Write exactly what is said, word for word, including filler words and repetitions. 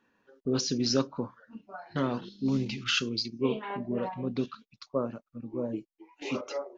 babasubiza ko nta bundi bushobozi bwo kugura imodoka itwara abarwayi bafite